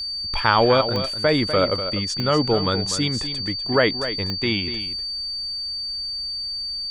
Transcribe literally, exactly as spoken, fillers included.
Power and favor of these noblemen seemed to be great indeed.